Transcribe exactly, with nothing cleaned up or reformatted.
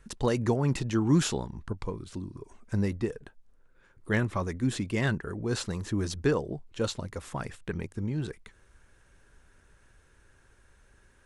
Let's play Going to Jerusalem, proposed Lulu, and they did. Grandfather Goosey Gander whistling through his bill just like a fife to make the music.